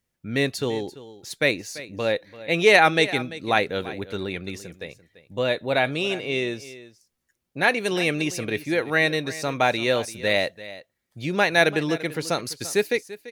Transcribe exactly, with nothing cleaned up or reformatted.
mental, mental space. space. But, but and yeah, I'm making, yeah, I'm making light of light it with the Liam Neeson thing. thing. But what I mean, what I mean is, is not even not Liam Neeson, Liam but if you had ran into somebody else that you might not have been looking for something specific,